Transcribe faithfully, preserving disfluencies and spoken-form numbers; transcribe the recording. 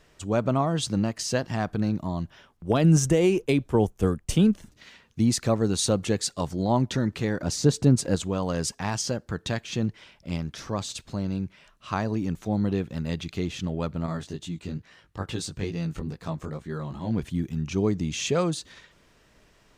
Webinars, the next set happening on Wednesday, April thirteenth. These cover the subjects of long-term care assistance as well as asset protection and trust planning. Highly informative and educational webinars that you can participate in from the comfort of your own home. If you enjoy these shows,